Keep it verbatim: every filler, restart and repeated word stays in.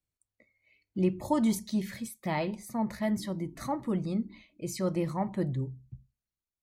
Les pros du ski freestyle s'entraînent sur des trampolines et sur des rampes d'eau.